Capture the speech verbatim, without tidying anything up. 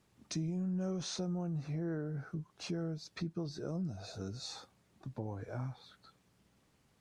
"Do you know someone here who cures people's illnesses?" the boy asked.